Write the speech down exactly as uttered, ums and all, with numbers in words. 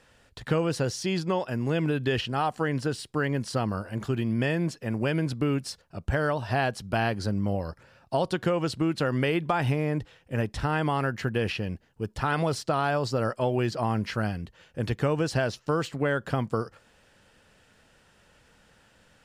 Tecovas has seasonal and limited edition offerings this spring and summer, including men's and women's boots, apparel, hats, bags, and more. All Tecovas boots are made by hand in a time-honored tradition with timeless styles that are always on trend. And Tecovas has first wear comfort